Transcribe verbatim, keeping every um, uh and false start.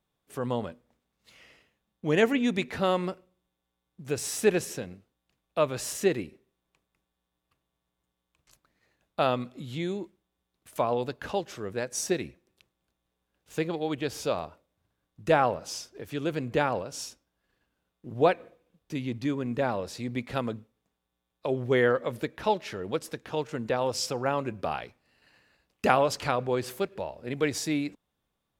for a moment. Whenever you become the citizen of a city, um, you follow the culture of that city. Think about what we just saw. Dallas. If you live in Dallas, what do you do in Dallas? You become a, aware of the culture. What's the culture in Dallas surrounded by? Dallas Cowboys football. Anybody see